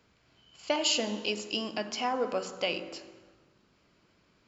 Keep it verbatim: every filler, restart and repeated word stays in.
Fashion is in a terrible state.